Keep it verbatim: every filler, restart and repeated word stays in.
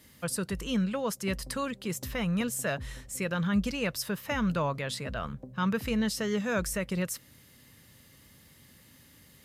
har suttit inlåst i ett turkiskt fängelse sedan han greps för fem dagar sedan. Han befinner sig i högsäkerhets